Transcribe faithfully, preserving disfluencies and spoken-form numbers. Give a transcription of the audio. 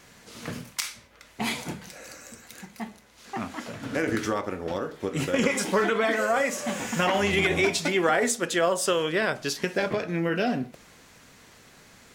And if you drop it in water, put it in a bag. Just put it in a bag of rice. Not only do you get H D rice, but you also, yeah, just hit that button and we're done.